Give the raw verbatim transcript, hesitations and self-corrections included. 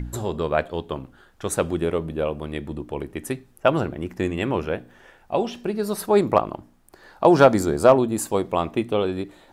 rozhodovať o tom, čo sa bude robiť alebo nebudú politici. Samozrejme, nikto iný nemôže. A už príde so svojím plánom. A už avizuje za ľudí svoj plán, títo ľudí.